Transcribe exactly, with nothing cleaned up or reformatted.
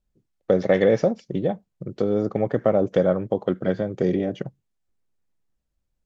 pues regresas y ya. Entonces, como que para alterar un poco el presente, diría yo.